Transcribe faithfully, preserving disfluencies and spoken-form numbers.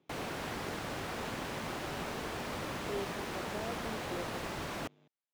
Песня «Какая конфета».